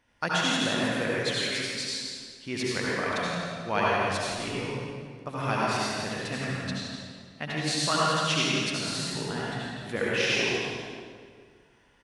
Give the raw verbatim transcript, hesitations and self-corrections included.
I choose Len for various reasons. He is a great writer, wide appeal, of a highly sympathetic temperament, and his final achievements on a simple and very short.